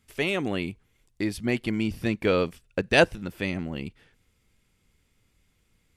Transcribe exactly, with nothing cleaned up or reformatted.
family is making me think of A Death in the Family.